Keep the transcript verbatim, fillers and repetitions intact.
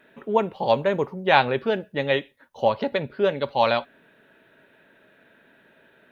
อ้วนผอมได้หมดทุกอย่างเลย เพื่อนยังไงขอแค่เป็นเพื่อนก็พอแล้ว